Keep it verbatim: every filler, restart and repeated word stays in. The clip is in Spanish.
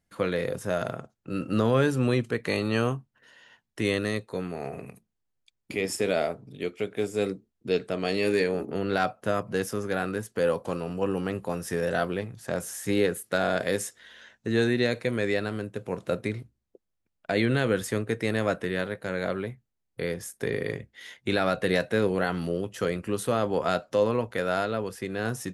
Híjole, o sea, n- no es muy pequeño, tiene como, ¿qué será? Yo creo que es del, del tamaño de un, un laptop de esos grandes, pero con un volumen considerable. O sea, sí está, es, yo diría que medianamente portátil. Hay una versión que tiene batería recargable, este, y la batería te dura mucho, incluso a, bo- a todo lo que da la bocina, si